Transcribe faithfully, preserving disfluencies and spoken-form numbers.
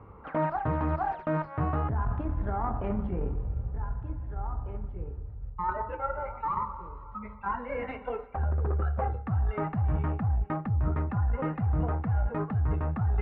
Rakesh Rao M J. Rakesh Rao M J. काले हैं तो क्या हुआ दिल वाले नहीं, काले हैं तो क्या हुआ दिल वाले।